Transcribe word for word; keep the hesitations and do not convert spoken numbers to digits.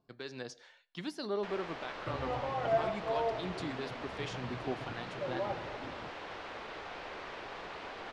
a business. Give us a little bit of a background of, of how you got into this profession we call financial planning.